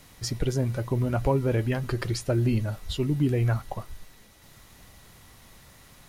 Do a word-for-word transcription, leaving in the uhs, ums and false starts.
Si presenta come una polvere bianca cristallina, solubile in acqua.